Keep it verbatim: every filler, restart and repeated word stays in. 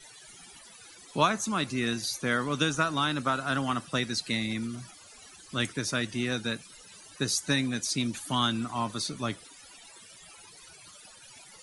Well, I had some ideas there. Well, there's that line about I don't want to play this game. Like this idea that this thing that seemed fun, all of a sudden, like